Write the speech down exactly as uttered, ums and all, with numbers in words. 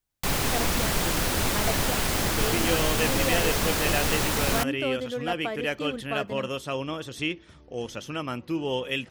De primera después del Atlético de Madrid. Osasuna, victoria colchonera por dos a uno. Eso sí, Osasuna mantuvo el